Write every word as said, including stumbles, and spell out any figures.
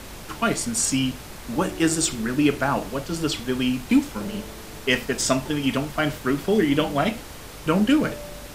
twice and see, what is this really about? What does this really do for me? If it's something that you don't find fruitful or you don't like, don't do it.